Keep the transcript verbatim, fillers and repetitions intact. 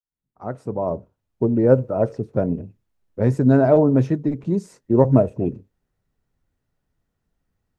عكس بعض، كل يد عكس الثانيه، بحيث ان انا اول ما اشد الكيس يروح مقفول.